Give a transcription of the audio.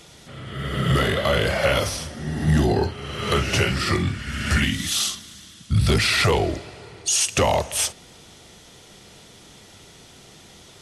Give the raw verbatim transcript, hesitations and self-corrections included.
May I have your attention, please? The show starts